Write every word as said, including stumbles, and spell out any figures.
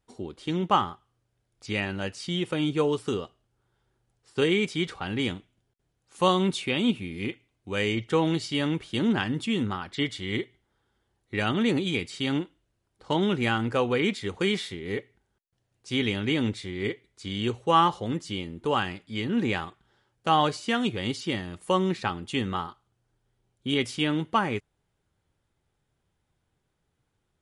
虎听罢，减了七分忧色，随即传令，封全宇为中兴平南郡马之职，仍令叶青同两个伪指挥使，即领令旨及花红锦缎银两到襄垣县封赏郡马。叶青拜